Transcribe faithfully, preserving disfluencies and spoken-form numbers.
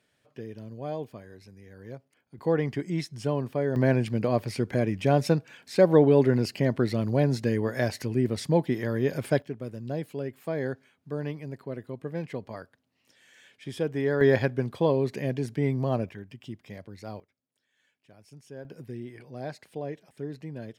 Update on wildfires in the area. According to East Zone Fire Management Officer Patty Johnson, several wilderness campers on Wednesday were asked to leave a smoky area affected by the Knife Lake fire burning in the Quetico Provincial Park. She said the area had been closed and is being monitored to keep campers out. Johnson said the last flight Thursday night